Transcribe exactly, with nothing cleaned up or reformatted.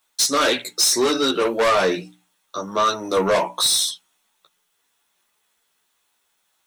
Snake slithered away among the rocks.